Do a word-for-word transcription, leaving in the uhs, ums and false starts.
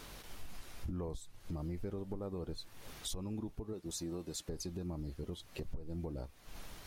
Los mamíferos voladores son un grupo reducido de especies de mamíferos que pueden volar.